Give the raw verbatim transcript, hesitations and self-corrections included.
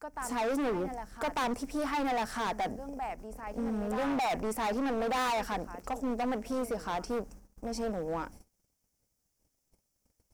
ก็ตามใช้หนูก็ตามที่พี่ให้นั่นแหละค่ะแต่เรื่องแบบดีไซน์ที่มันไม่ได้เรื่องแบบดีไซน์ที่มันไม่ได้ค่ะก็คงต้องเป็นพี่สิคะที่ไม่ใช่หนูอ่ะ